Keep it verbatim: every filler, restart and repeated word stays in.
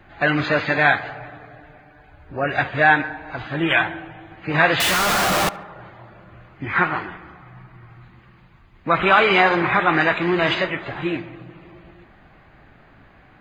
المسلسلات والأفلام الخليعة في هذا الشهر محرمة، وفي غيره أيضا محرمة، لكن هنا يشتد التحريم.